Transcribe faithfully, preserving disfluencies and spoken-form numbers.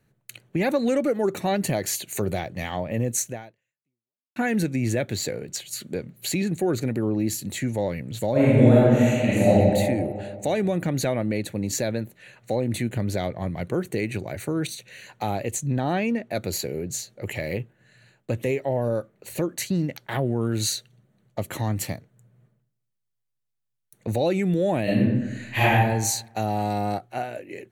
we have a little bit more context for that now, and it's that times of these episodes. Season four is going to be released in two volumes, volume one and volume two. Volume one comes out on May twenty-seventh. Volume two comes out on my birthday, July first. Uh, it's nine episodes, okay, but they are thirteen hours of content. Volume one has uh, uh,